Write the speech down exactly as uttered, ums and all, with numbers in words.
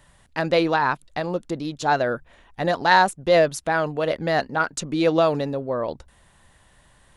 And they laughed and looked at each other, and at last Bibbs found what it meant not to be alone in the world.